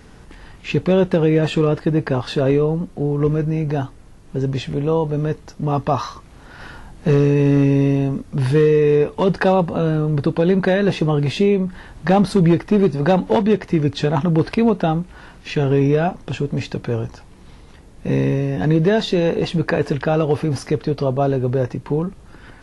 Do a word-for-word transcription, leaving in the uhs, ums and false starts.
שיפר את הראייה שלו עד כדי כך שהיום הוא לומד נהיגה, וזה בשבילו באמת מהפך. ועוד כמה מטופלים כאלה שמרגישים גם סובייקטיבית וגם אובייקטיבית, שאנחנו בודקים אותם, שהראייה פשוט משתפרת. אני יודע שיש אצל קהל הרופאים סקפטיות רבה לגבי הטיפול,